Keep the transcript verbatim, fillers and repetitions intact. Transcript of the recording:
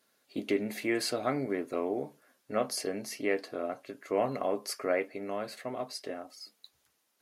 He didn't feel so hungry, though, not since he had heard the drawn-out scraping noise from upstairs.